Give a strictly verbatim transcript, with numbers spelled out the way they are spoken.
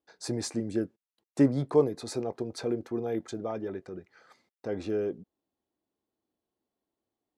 si myslím, že ty výkony, co se na tom celém turnaji předváděly tady. Takže